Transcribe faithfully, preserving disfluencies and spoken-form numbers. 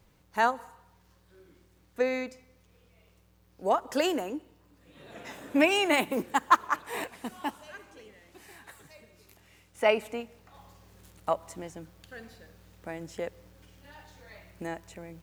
Health? Food? What? Cleaning? Meaning? Safety? Optimism? Friendship? Friendship? Nurturing? Nurturing.